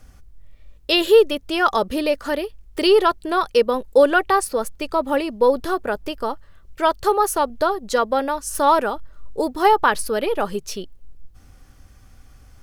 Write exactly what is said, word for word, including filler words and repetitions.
ଏହି ଦ୍ୱିତୀୟ ଅଭିଲେଖରେ ତ୍ରିରତ୍ନ ଏବଂ ଓଲଟା ସ୍ୱସ୍ତିକ ଭଳି ବୌଦ୍ଧ ପ୍ରତୀକ ପ୍ରଥମ ଶବ୍ଦ ଯବନ 'ଶ' ର ଉଭୟ ପାର୍ଶ୍ୱରେ ରହିଛି ।